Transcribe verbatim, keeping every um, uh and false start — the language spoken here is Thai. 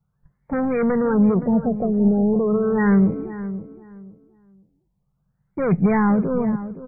ถ้าให้มันวันหยุดราชการน้องรู้หรือยังหยุดยาวด้วย